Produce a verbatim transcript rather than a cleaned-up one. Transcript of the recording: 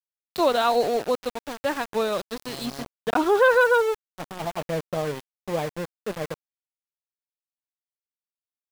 做的啊，我我我怎么可能在韩国有就是意识到？